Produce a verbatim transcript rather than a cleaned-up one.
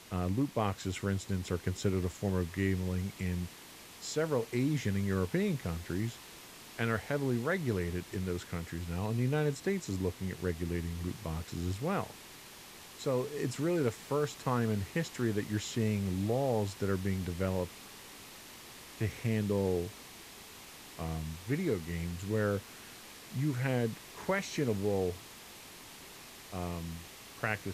Uh, loot boxes, for instance, are considered a form of gambling in several Asian and European countries and are heavily regulated in those countries now. And the United States is looking at regulating loot boxes as well. So it's really the first time in history that you're seeing laws that are being developed to handle um, video games where you've had questionable um, practice